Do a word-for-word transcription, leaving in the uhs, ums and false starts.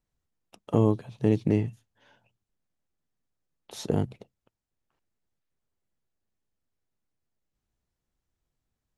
اه كده اتنين اتنين. تسأل.